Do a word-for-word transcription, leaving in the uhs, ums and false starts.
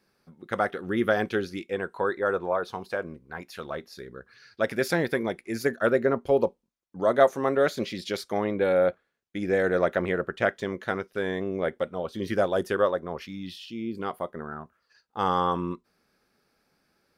We come back to Reva enters the inner courtyard of the Lars homestead and ignites her lightsaber. Like at this time, you're thinking, like, is there, are they going to pull the rug out from under us and she's just going to be there to, like, I'm here to protect him kind of thing? Like, but no, as soon as you see that lightsaber out, like, no, she's she's not fucking around. Um,